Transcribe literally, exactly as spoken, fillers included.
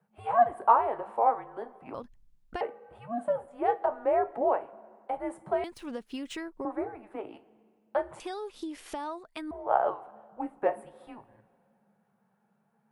He had his eye on a farm in Linfield, but he was as yet a mere boy, and his plans for the future were very vague, until he fell in love with Bessie Houghton.